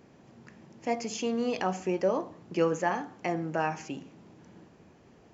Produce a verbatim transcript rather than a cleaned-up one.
Fettuccine Alfredo Gyoza and Barfi